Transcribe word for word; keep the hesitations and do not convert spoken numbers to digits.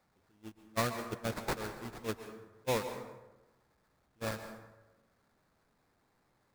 Because you learn the necessary resources for it. Again,